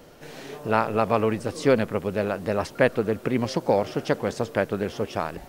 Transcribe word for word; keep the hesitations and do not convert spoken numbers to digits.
la, la valorizzazione proprio della, dell'aspetto del primo soccorso, c'è questo aspetto del sociale.